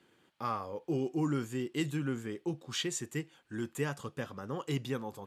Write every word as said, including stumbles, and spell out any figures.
Ah, au, au lever et du lever au coucher, c'était le théâtre permanent et bien entendu